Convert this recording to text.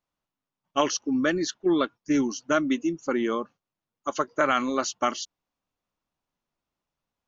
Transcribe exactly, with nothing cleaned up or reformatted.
Els convenis col·lectius d'àmbit inferior afectaran les parts.